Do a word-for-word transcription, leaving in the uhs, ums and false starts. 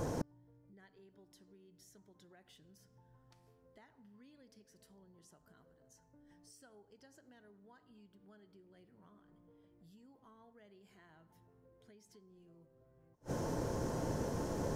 not able to read simple directions, that really takes a toll on your self-confidence. So it doesn't matter what you want to do later on. You already have placed in you